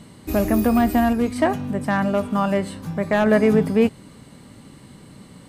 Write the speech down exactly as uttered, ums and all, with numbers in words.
Welcome to my channel Veeksha, the channel of knowledge vocabulary with Veek.